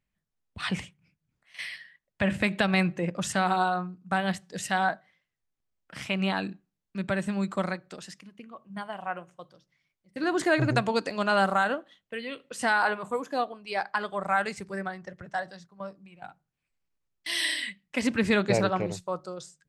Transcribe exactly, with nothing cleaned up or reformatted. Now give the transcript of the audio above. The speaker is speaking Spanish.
Vale, perfectamente. O sea, van a, est- o sea, genial. Me parece muy correcto. O sea, es que no tengo nada raro en fotos. En estilo de búsqueda creo que Ujú. tampoco tengo nada raro, pero yo, o sea, a lo mejor he buscado algún día algo raro y se puede malinterpretar. Entonces, como, mira, casi prefiero que Claro, salgan mis claro. fotos.